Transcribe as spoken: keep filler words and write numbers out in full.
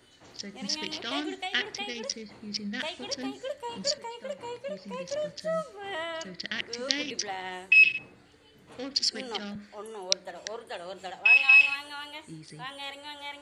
So it can be switched on, activated using that button, and switched off using this button. So to activate, or to switch off, easy.